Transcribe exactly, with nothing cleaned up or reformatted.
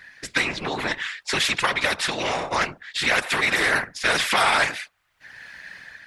thing's moving. So she probably got two on. She got three there. So that's five.